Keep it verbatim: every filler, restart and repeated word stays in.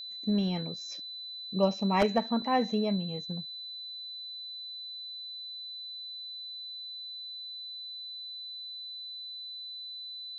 Menos. Gosto mais da fantasia mesmo.